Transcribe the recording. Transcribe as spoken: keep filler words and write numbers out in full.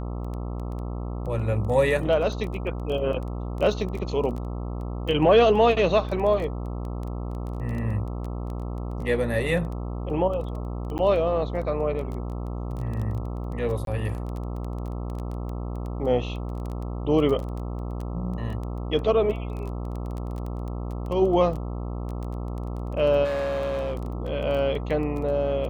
ولا المايه؟ لا الاستك دي كانت الاستك دي كانت في اوروبا. المايه المايه صح المايه امم اجابه نهائيه. المايه صح المايه اه انا سمعت عن المايه دي قبل كده. امم اجابه صحيحه. ماشي دوري بقى. امم يا ترى مين هو آه آه كان آه